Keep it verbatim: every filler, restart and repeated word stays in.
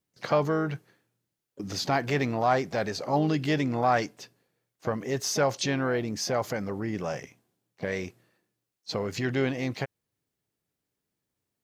covered, that's not getting light, that is only getting light from its self-generating self and the relay. Okay, so if you're doing M K